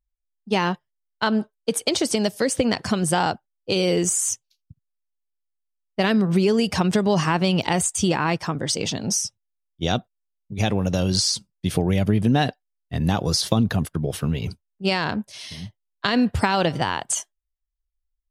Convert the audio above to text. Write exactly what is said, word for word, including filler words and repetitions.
Yeah. Um, it's interesting. The first thing that comes up is that I'm really comfortable having S T I conversations. Yep. We had one of those before we ever even met. And that was fun, comfortable for me. Yeah. Mm-hmm. I'm proud of that.